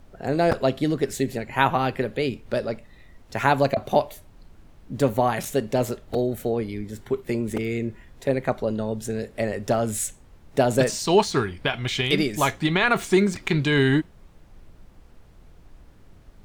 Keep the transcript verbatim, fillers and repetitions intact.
I don't know, like, you look at Super, like, how hard could it be? But, like, to have, like, a pot device that does it all for you. You just put things in, turn a couple of knobs, and it, and it does, does it. It's sorcery, that machine. It is. Like, the amount of things it can do.